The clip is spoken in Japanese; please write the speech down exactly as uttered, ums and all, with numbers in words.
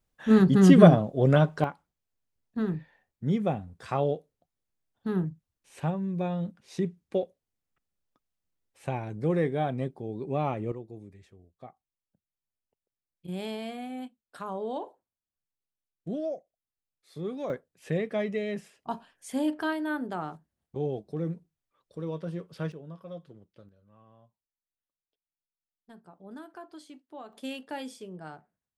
うん、ふんいちばふん。んお腹、うん。にばん顔、うん。さんばん尻尾。さあ、どれが猫は喜ぶでしょうか？ええ、顔？お！すごい、正解です。あ、正解なんだ。そう、これこれ私最初お腹だと思ったんだよな。なんかお腹と尻尾は警戒心が